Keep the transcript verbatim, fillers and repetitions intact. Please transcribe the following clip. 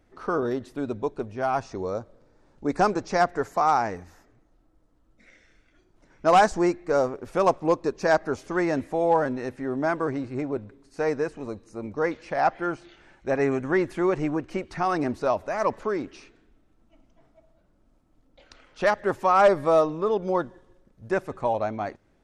Courage through the book of Joshua. We come to chapter five. Now last week, uh, Philip looked at chapters three and four, and if you remember, he, he would say this was a, some great chapters, that he would read through it. He would keep telling himself, that'll preach. Chapter five, a little more difficult, I might.